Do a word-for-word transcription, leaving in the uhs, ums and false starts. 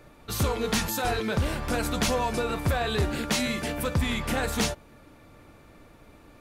Sunget dit salme, pas nu på med at falde i, fordi casual